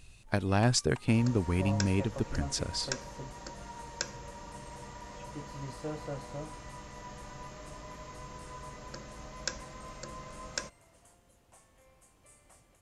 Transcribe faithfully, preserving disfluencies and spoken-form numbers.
At last there came the waiting maid of the princess.